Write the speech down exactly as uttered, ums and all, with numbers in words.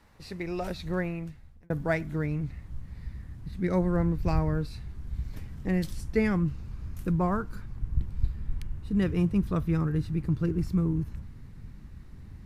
It should be lush green and a bright green. It should be overrun with flowers. And its stem, the bark, shouldn't have anything fluffy on it. It should be completely smooth.